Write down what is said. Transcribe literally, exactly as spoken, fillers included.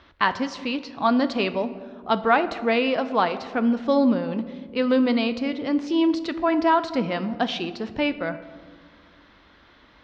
At his feet, on the table, a bright ray of light from the full moon illuminated and seemed to point out to him a sheet of paper.